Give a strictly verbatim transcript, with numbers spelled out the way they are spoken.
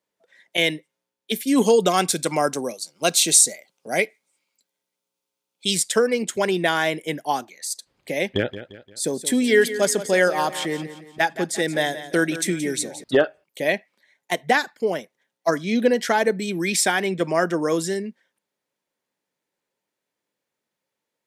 And if you hold on to DeMar DeRozan, let's just say, right? He's turning twenty-nine in August, okay? Yeah, yeah, yeah, yeah. So, so two, two years, years plus a player, player option, option, that puts that him at thirty-two years old. Yeah. Okay? At that point, are you going to try to be re-signing DeMar DeRozan